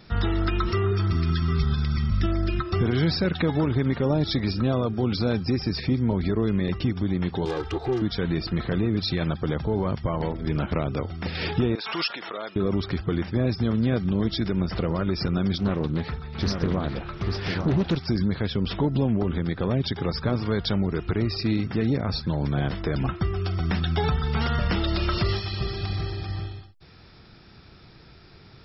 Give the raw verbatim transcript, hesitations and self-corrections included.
Режиссерка Ольга Миколайчик зняла больш за десять фільмаў, героямі якіх былі Мікола Аўтуховіч, Алесь Михалевич, Яна Полякова, Павел Виноградов. Яе стужкі пра беларускіх палітвязняў неаднойчы дэманстраваліся на міжнародных фестывалях. У гутарцы з Міхасём Скоблам Ольга Миколайчик расказвае, чаму рэпрэсіі яе асноўная тэма.